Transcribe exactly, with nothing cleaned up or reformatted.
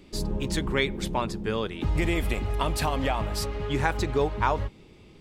It's a great responsibility. Good evening. I'm Tom Yamas. You have to go out